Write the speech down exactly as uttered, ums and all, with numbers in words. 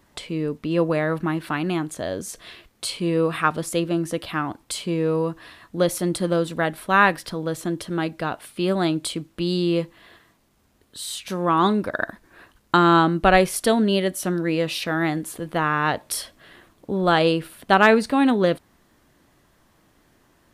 to be aware of my finances, to have a savings account, to listen to those red flags, to listen to my gut feeling, to be stronger. Um, but I still needed some reassurance that life, that I was going to live